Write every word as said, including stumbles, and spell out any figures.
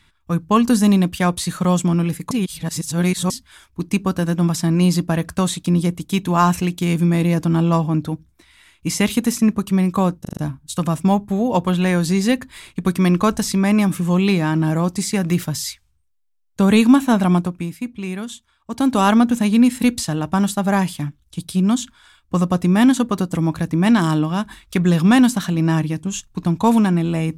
Ο υπόλοιπος δεν είναι πια ο ψυχρός μονολιθικός ήχρας της ορίσος, που τίποτα δεν τον βασανίζει παρεκτός η κυνηγετική του άθλη και η ευημερία των αλόγων του. Εισέρχεται στην υποκειμενικότητα, στο βαθμό που, όπως λέει ο Ζίζεκ, υποκειμενικότητα σημαίνει αμφιβολία, αναρώτηση, αντίφαση. Το ρήγμα θα δραματοποιηθεί πλήρως όταν το άρμα του θα γίνει θρύψαλα πάνω στα βράχια και εκείνος, ποδοπατημένος από τα τρομοκρατημένα άλογα και μπλεγμένος στα χαλινάρια τους που τον κόβουν ανελαίητα,